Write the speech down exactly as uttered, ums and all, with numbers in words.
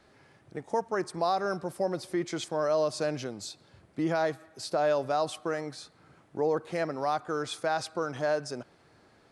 It incorporates modern performance features from our L S engines, Beehive-style valve springs, roller cam and rockers, fast burn heads, and